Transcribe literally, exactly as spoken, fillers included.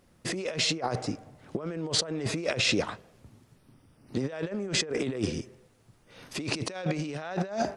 في الشيعة ومن مصنفي الشيعة، لذا لم يشر إليه في كتابه هذا